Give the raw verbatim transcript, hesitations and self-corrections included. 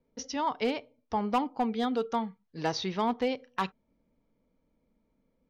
question est pendant combien de temps? La suivante est à